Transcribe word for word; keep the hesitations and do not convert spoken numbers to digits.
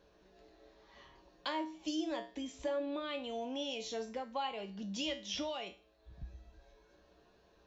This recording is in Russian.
Афина, ты сама не умеешь разговаривать. Где Джой?